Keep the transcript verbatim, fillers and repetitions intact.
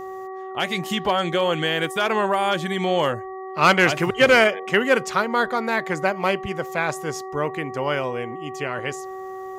I can keep on going, man. It's not a mirage anymore. Anders, can we get a can we get a time mark on that? Because that might be the fastest broken Doyle in E T R history.